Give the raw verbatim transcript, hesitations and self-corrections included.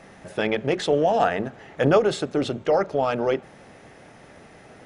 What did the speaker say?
thing, it makes a line, and notice that there's a dark line right